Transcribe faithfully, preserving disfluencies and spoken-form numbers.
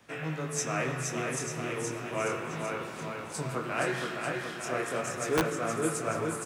hundertzweiundzwanzig Millionen Euro. Zum Vergleich, zweitausendzwölf waren es